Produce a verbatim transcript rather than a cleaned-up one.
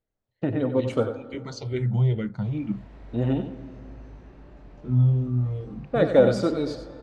Eu E aí, boto fé. com o tempo, essa vergonha vai caindo. Uhum. Hum, É, cara, isso, isso- isso.